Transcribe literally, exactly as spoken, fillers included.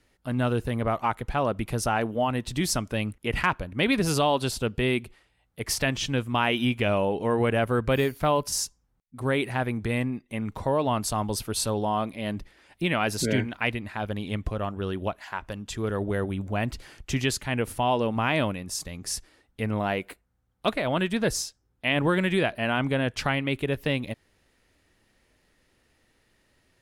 another thing about a cappella. Because I wanted to do something, it happened. Maybe this is all just a big extension of my ego or whatever, but it felt great having been in choral ensembles for so long. And, you know, as a student, yeah. I didn't have any input on really what happened to it or where we went, to just kind of follow my own instincts in like, okay, I want to do this and we're going to do that. And I'm going to try and make it a thing. And